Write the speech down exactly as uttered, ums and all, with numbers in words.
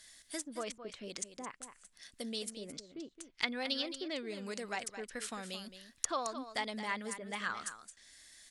His voice betrayed his sex. The maidservant shrieked, and running into the room where the rites were performing, told that a man was in the house.